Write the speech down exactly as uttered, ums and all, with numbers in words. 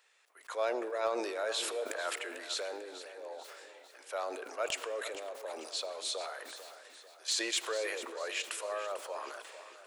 We climbed around the ice foot after descending the hill and found it much broken up on the south side. The sea spray had washed far up on it.